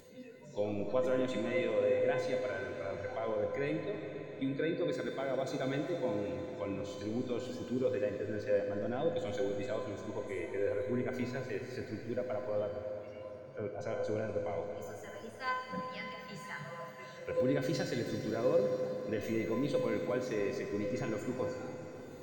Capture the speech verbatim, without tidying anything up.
con cuatro años y medio de gracia para el, para el repago del crédito, y un crédito que se repaga básicamente con, con los tributos futuros de la Intendencia de Maldonado, que son securitizados en un flujo que, que desde República FISA se, se estructura para poder asegurar el repago. Eso se realiza mediante FISA. República FISA es el estructurador del fideicomiso por el cual se securitizan los flujos